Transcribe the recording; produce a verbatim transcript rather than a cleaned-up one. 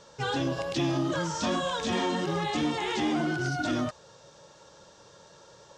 do do do do do do.